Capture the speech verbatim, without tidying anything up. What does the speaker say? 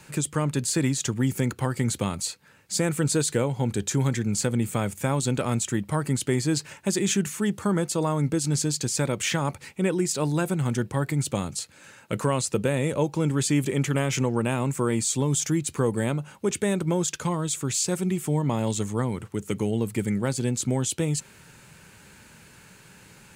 has prompted cities to rethink parking spots. San Francisco, home to two hundred seventy-five thousand on-street parking spaces, has issued free permits allowing businesses to set up shop in at least eleven hundred parking spots. Across the Bay, Oakland received international renown for a slow streets program, which banned most cars for seventy-four miles of road, with the goal of giving residents more space.